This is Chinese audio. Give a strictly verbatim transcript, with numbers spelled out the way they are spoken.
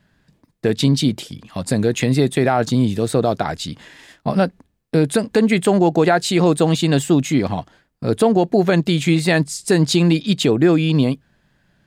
的经济体，整个全世界最大的经济体都受到打击。那呃，根据中国国家气候中心的数据，呃，中国部分地区现在正经历一九六一年